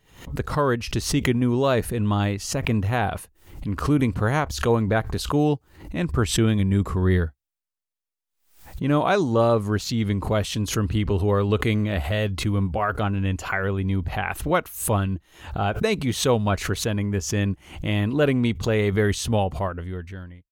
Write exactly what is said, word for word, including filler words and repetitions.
the courage to seek a new life in my second half, including perhaps going back to school and pursuing a new career. You know, I love receiving questions from people who are looking ahead to embark on an entirely new path. What fun. Uh, thank you so much for sending this in and letting me play a very small part of your journey.